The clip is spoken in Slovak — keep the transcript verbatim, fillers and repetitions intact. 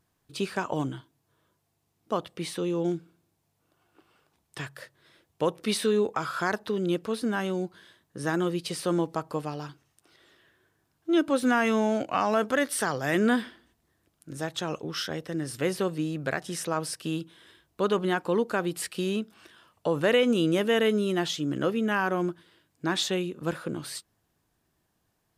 Ticha on. Podpisujú. Tak, podpisujú a chartu nepoznajú, zanovite som opakovala. Nepoznajú, ale predsa len, začal už aj ten zväzový, bratislavský, podobne ako Lukavický, o verení, neverení našim novinárom našej vrchnosti.